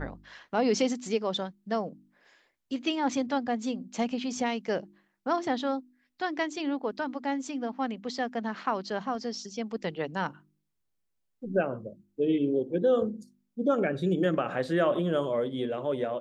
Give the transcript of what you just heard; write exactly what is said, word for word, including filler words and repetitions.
然后有些是直接跟我说 no，一定要先断干净才可以去下一个。然后我想说，断干净如果断不干净的话，你不是要跟他耗着耗着，时间不等人呐、是这样的。所以我觉得一段感情里面吧，还是要因人而异，然后也要